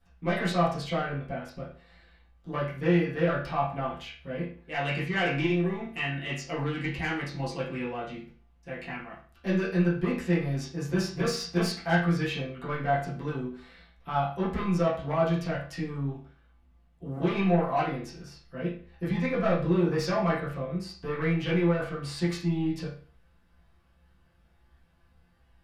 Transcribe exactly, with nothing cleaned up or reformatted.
Microsoft has tried in the past, but like they, they are top notch, right? Yeah, like if you're at a meeting room and it's a really good camera, it's most likely a Logitech camera. And the and the big thing is is this this this acquisition, going back to Blue, uh, opens up Logitech to way more audiences, right? If you think about Blue, they sell microphones. They range anywhere from sixty to